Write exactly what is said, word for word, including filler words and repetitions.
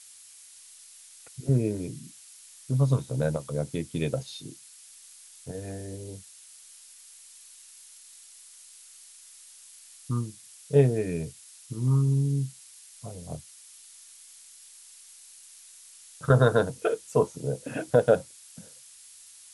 うん。良さそうですよね。なんか夜景綺麗だし。ええ、うん。ええ、うーん。はいはい。そうですね。